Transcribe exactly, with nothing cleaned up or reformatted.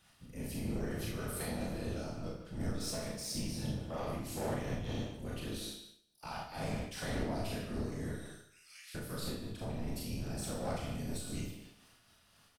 if you were if you were a fan of it, uh, but premiered the second season of Euphoria, which is I, I tried to watch it earlier. I first did it in twenty nineteen, and I started watching it this week.